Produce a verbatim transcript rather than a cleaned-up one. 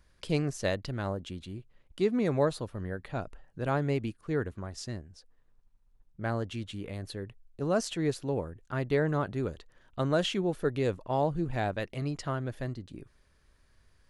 King said to Malagigi, "Give me a morsel from your cup, that I may be cleared of my sins." Malagigi answered, "Illustrious Lord, I dare not do it, unless you will forgive all who have at any time offended you."